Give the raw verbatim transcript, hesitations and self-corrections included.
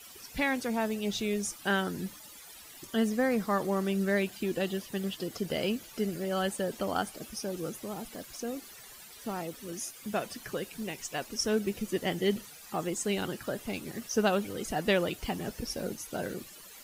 his parents are having issues. Um, it's very heartwarming, very cute. I just finished it today. Didn't realize that the last episode was the last episode. So I was about to click next episode because it ended, obviously, on a cliffhanger. So that was really sad. There are like ten episodes that are